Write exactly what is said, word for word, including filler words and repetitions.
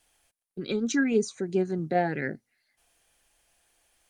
An injury is forgiven better.